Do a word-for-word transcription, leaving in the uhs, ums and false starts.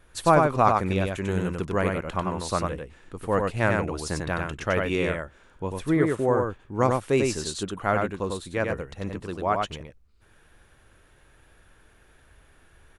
It's five o'clock in the afternoon of the bright autumnal Sunday, before a candle was sent down to try the air, while three or four rough faces stood crowded close together, attentively watching it.